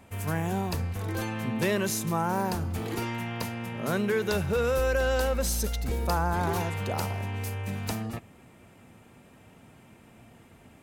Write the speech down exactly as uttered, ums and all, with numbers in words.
Frown, then a smile, under the hood of a sixty-five Dodge.